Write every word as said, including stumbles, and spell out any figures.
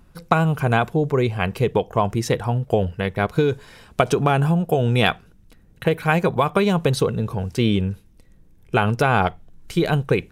ตั้งคณะผู้บริหารเขตปกครองพิเศษฮ่องกงนะครับคือปัจจุบันฮ่องกงเนี่ยคล้ายๆกับว่าก็ยังเป็นส่วนหนึ่งของจีนหลังจากที่อังกฤษ